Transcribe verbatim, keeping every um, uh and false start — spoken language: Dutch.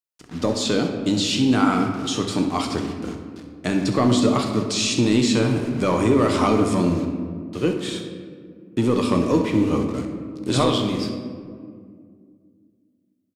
dat ze in China een soort van achterliepen. En toen kwamen ze erachter dat de Chinezen wel heel erg houden van drugs. Die wilden gewoon opium roken. Dus hadden ze niet.